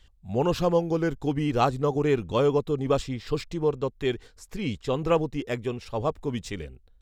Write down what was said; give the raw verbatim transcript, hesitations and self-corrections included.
মনসামঙ্গলের কবি রাজনগরের গয়গত নিবাসী ষষ্ঠীবর দত্তের স্ত্রী চন্দ্রাবতী একজন স্বভাবকবি ছিলেন